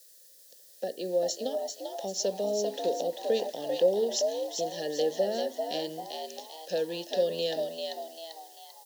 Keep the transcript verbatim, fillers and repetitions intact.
but it was not possible to operate on those in her liver and peritoneum.